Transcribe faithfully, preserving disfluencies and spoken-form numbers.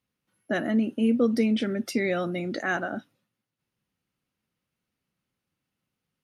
that any Able Danger material named Ada.